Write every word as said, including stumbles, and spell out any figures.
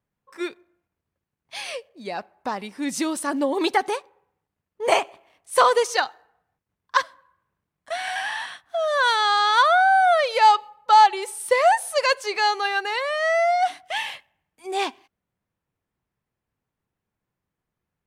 く、やっぱり藤尾さんのお見立てね、そうでしょ。ああ、やっぱりセンスが違うのよね。ね